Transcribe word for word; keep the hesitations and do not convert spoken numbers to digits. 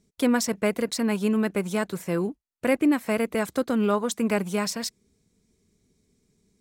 και μας επέτρεψε να γίνουμε παιδιά του Θεού, πρέπει να φέρετε αυτό τον λόγο στην καρδιά σας